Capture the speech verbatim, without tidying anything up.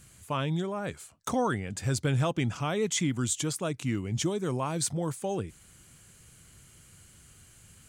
Define your life. Corient has been helping high achievers just like you enjoy their lives more fully.